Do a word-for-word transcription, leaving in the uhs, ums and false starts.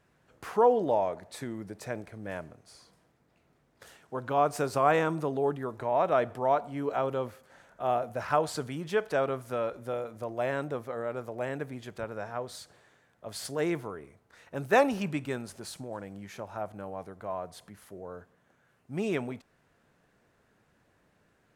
prologue to the Ten Commandments, where God says, I am the Lord your God. I brought you out of uh, the house of Egypt, out of the, the, the land of, or out of the land of Egypt, out of the house of slavery. And then he begins this morning, you shall have no other gods before me. And we